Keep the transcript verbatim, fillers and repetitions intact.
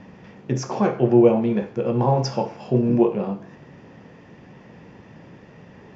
it's quite overwhelming leh the amount of homework ah